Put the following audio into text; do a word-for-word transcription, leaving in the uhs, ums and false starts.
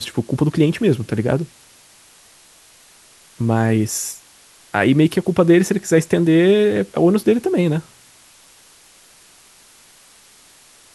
tipo, culpa do cliente mesmo, tá ligado? Mas aí meio que a culpa dele, se ele quiser estender, é o ônus dele também, né?